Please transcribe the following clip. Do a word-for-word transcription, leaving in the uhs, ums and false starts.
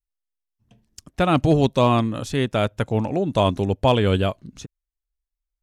Tänään puhutaan siitä, että kun lunta on tullut paljon ja